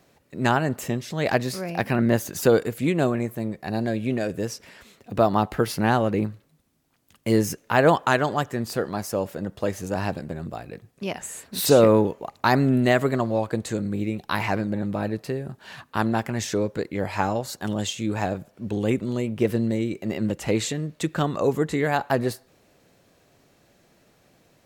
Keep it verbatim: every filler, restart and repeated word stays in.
not intentionally. I just, right. I kind of missed it. So if you know anything, and I know you know this about my personality, is I don't, I don't like to insert myself into places I haven't been invited. Yes. So true. I'm never going to walk into a meeting I haven't been invited to. I'm not going to show up at your house unless you have blatantly given me an invitation to come over to your house. I just,